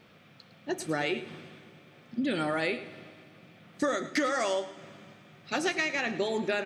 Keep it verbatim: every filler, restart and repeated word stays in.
That's right. I'm doing all right. For a girl. How's that guy got a gold gun?